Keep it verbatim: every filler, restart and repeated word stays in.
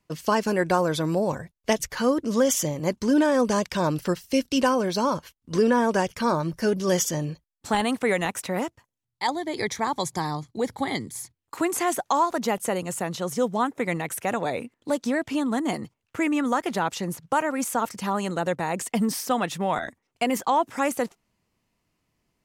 of five hundred dollars or more. That's code LISTEN at Blue Nile dot com for fifty dollars off. Blue Nile dot com, code LISTEN. Planning for your next trip? Elevate your travel style with Quince. Quince has all the jet-setting essentials you'll want for your next getaway, like European linen, premium luggage options, buttery soft Italian leather bags, and so much more. And is all priced at